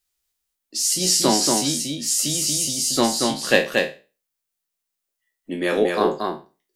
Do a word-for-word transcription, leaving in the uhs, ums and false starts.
six cent six, six, six cents près. Numéro un.